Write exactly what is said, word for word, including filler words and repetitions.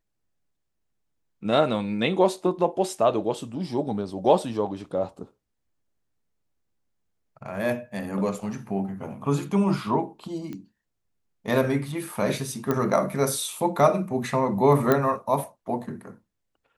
Não, não, nem gosto tanto do apostado, eu gosto do jogo mesmo. Eu gosto de jogos de carta. Ah, é? É, eu gosto muito de poker, cara. Inclusive tem um jogo que era meio que de flash, assim, que eu jogava, que era focado em poker, chama Governor of Poker, cara.